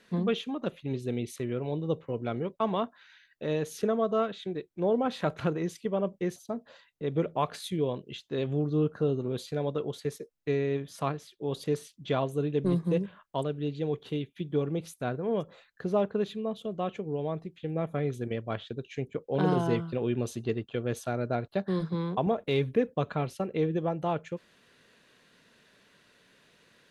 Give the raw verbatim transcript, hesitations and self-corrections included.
Hı. başıma da film izlemeyi seviyorum. Onda da problem yok ama e, sinemada şimdi normal şartlarda eski bana esen e, böyle aksiyon işte vurduğu kırılır böyle sinemada o ses e, sah- o ses cihazlarıyla Hı birlikte hı. alabileceğim o keyfi görmek isterdim ama kız arkadaşımdan sonra daha çok romantik filmler falan izlemeye başladık. Çünkü onun da Aa. zevkine uyması gerekiyor vesaire derken. Hı hı. Ama evde bakarsan evde ben daha çok